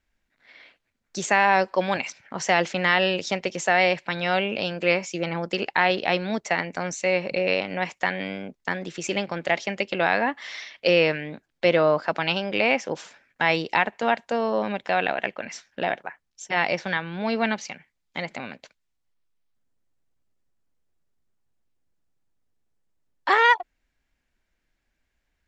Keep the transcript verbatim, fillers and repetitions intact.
quizá comunes. O sea, al final, gente que sabe español e inglés, si bien es útil, hay, hay mucha, entonces eh, no es tan, tan difícil encontrar gente que lo haga. Em, pero japonés e inglés, uff, hay harto, harto mercado laboral con eso, la verdad. O sea, es una muy buena opción en este momento. Ah,